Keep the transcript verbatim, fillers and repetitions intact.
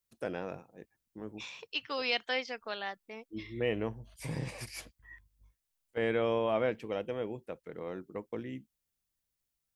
gusta nada. Ay, no me gusta. Y cubierto de chocolate. Menos. Pero, a ver, el chocolate me gusta, pero el brócoli